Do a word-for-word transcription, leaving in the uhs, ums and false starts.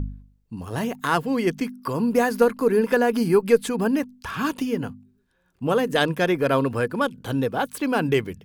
मलाई आफू यति कम ब्याज दरको ऋणका लागि योग्य छु भन्ने थाहा थिएन। मलाई जानकारी गराउनु भएकोमा धन्यवाद श्रीमान डेभिड।